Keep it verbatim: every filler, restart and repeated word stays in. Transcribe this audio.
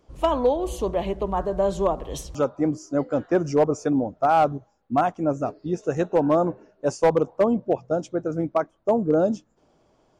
falou sobre a retomada das obras. Já temos, né, o canteiro de obras sendo montado, máquinas na pista, retomando essa obra tão importante que vai trazer um impacto tão grande